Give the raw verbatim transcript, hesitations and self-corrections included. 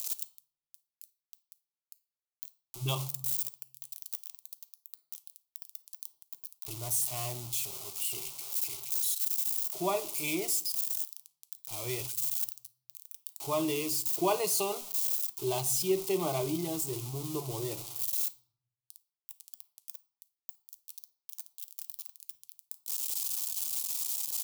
No. El más ancho. Ok, ok. ¿Cuál es? A ver. ¿Cuál es? ¿Cuáles son las siete maravillas del mundo moderno?